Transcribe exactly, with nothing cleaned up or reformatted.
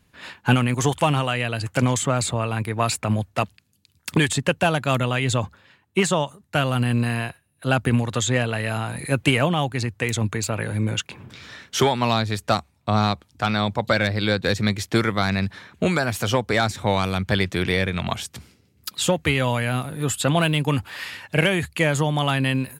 hän on niin kuin suht vanhalla iällä sitten noussut S H L:äänkin vasta, mutta nyt sitten tällä kaudella iso, iso tällainen läpimurto siellä ja, ja tie on auki sitten isompiin sarjoihin myöskin. Suomalaisista äh, tänne on papereihin lyöty esimerkiksi Tyrväinen. Mun mielestä sopi S H L:n pelityyli erinomaisesti. Sopii joo, ja just semmoinen niin kuin röyhkeä suomalainen